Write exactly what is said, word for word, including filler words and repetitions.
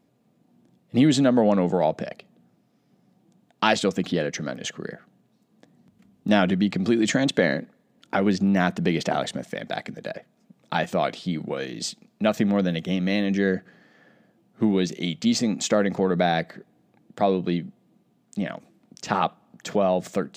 And he was a number one overall pick. I still think he had a tremendous career. Now, to be completely transparent, I was not the biggest Alex Smith fan back in the day. I thought he was nothing more than a game manager who was a decent starting quarterback, probably, you know, top twelve, thirteen